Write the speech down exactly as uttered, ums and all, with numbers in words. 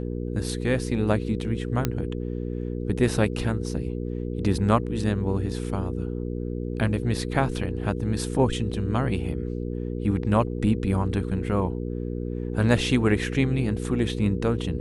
and is scarcely likely to reach manhood. But this I can say, he does not resemble his father, and if Miss Catherine had the misfortune to marry him, he would not be beyond her control, unless she were extremely and foolishly indulgent